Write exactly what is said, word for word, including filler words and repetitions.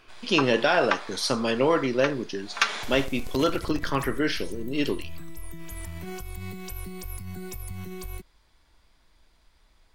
Speaking a dialect of some minority languages might be politically controversial in Italy.